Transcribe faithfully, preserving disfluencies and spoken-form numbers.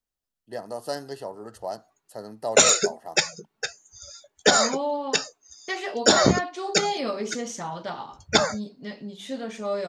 两到三个小时的船才能到这个岛上。哦，但是我看它周边有一些小岛，你那你去的时候有